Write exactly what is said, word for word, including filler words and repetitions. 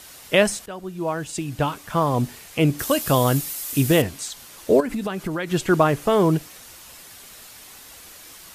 S W R C dot com and click on Events. Or if you'd like to register by phone,